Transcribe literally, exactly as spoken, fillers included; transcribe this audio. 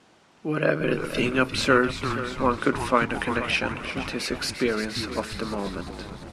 Whatever the thing observed, one could find a connection with his experience of the moment.